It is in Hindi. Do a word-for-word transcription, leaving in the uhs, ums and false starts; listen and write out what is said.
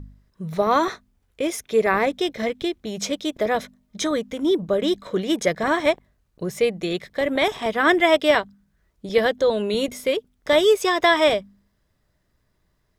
वाह! इस किराये के घर के पीछे की तरफ जो इतनी बड़ी खुली जगह है, उसे देखकर मैं हैरान रह गया। यह तो उम्मीद से कई ज्यादा है।